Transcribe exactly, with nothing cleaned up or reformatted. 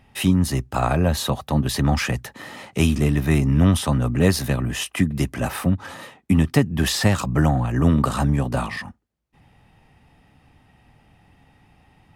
fines et pâles, sortant de ses manchettes, et il élevait, non sans noblesse, vers le stuc des plafonds, une tête de cerf blanc à longue ramure d'argent.